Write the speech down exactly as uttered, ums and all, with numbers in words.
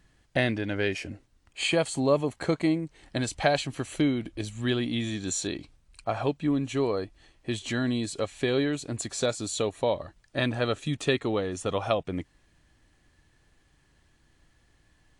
and innovation. Chef's love of cooking and his passion for food is really easy to see. I hope you enjoy his journeys of failures and successes so far, and have a few takeaways that'll help in the